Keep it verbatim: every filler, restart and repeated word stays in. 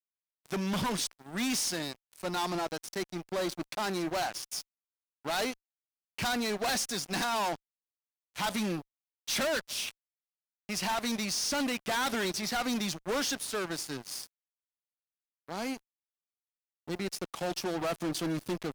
the most recent phenomena that's taking place with Kanye West, right? Kanye West is now having church. He's having these Sunday gatherings. He's having these worship services, right? Maybe it's the cultural reference when you think of